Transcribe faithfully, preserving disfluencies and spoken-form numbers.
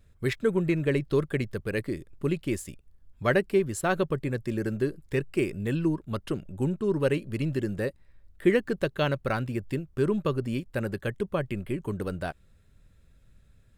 விஷ்ணுகுண்டின்களைத் தோற்கடித்த பிறகு, புலிகேசி வடக்கே விசாகப்பட்டினத்திலிருந்து தெற்கே நெல்லூர் மற்றும் குண்டூர் வரை விரிந்திருந்த கிழக்கு தக்காணப் பிராந்தியத்தின் பெரும்பகுதியைத் தனது கட்டுப்பாட்டின் கீழ் கொண்டு வந்தார்.